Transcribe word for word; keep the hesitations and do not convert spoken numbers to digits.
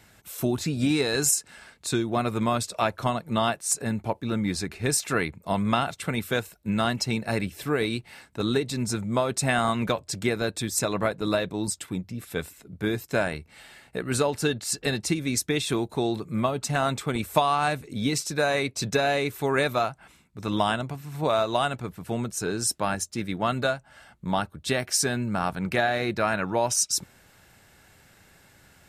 forty years to one of the most iconic nights in popular music history. On March twenty-fifth, nineteen eighty-three, the legends of Motown got together to celebrate the label's twenty-fifth birthday. It resulted in a T V special called Motown twenty-five, Yesterday, Today, Forever, with a lineup of, uh, lineup of performances by Stevie Wonder, Michael Jackson, Marvin Gaye, Diana Ross.